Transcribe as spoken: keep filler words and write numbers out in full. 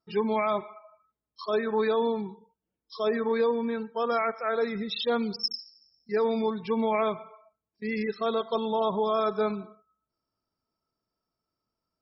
الجمعة خير يوم خير يوم طلعت عليه الشمس يوم الجمعة، فيه خلق الله آدم